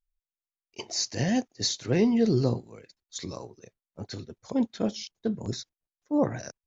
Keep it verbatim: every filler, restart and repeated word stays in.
Instead, the stranger lowered it slowly until the point touched the boy's forehead.